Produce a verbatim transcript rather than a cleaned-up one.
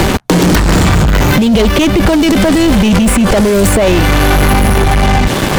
நீங்கள் கேட்டுக்கொண்டிருப்பது பிபிசி தமிழோசை.